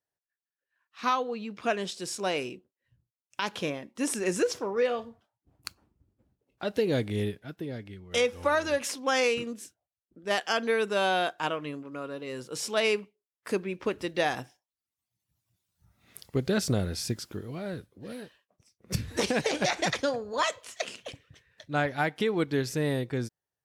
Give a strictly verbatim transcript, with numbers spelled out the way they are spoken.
How will you punish the slave? I can't. This is, is this for real? I think I get it. I think I get where it further explains that under the, I don't even know what that is, a slave could be put to death. But that's not a sixth grade. What? What? What? Like, I get what they're saying, because